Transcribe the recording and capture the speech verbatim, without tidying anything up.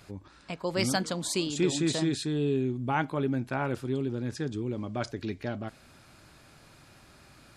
Ecco, ove c'è un sito. Sì, sì, sì, sì, Banco Alimentare Friuli Venezia Giulia, ma basta cliccare.